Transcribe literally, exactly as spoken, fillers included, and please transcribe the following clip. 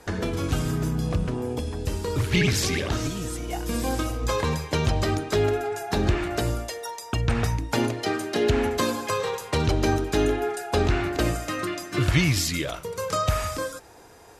Vizia. Vizia.